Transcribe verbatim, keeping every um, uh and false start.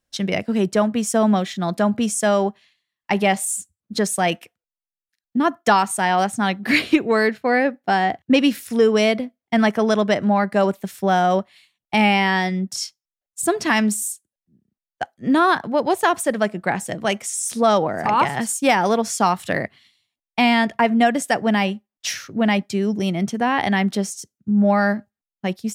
and be like, okay, don't be so emotional. Don't be so, I guess, just like not docile. That's not a great word for it, but maybe fluid and like a little bit more go with the flow. And sometimes not, what, what's the opposite of like aggressive? Like slower, Soft? I guess. Yeah, a little softer. And I've noticed that when I, tr- when I do lean into that and I'm just more, like you